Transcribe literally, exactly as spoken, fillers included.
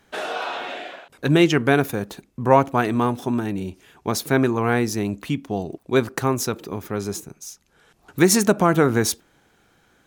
A major benefit brought by Imam Khomeini was familiarizing people with the concept of resistance. This is the part of this